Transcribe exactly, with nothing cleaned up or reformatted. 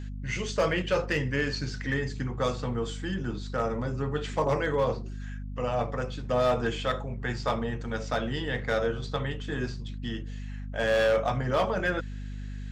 justamente atender esses clientes, que no caso são meus filhos, cara, mas eu vou te falar um negócio, para te dar, deixar com um pensamento nessa linha, cara, é justamente esse, de que é, a melhor maneira